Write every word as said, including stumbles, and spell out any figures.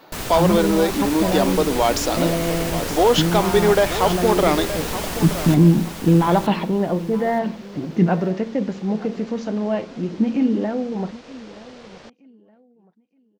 Power വരുന്നത് ഇരുന്നൂറ്റി അമ്പത് വാട്ട്സ് ആണ്. ബോഷ് കമ്പനിയുടെ ഹബ് മോട്ടറാണ്. يعني العلاقة الحميمة أو كده بتبقى بروتكتد، بس ممكن في فرصة إن هو يتنقل لو ما